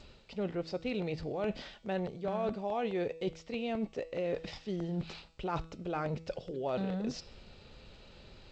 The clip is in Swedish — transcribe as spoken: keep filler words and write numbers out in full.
knullrufsa till mitt hår. Men jag mm. har ju extremt eh, fint, platt, blankt hår. Mm.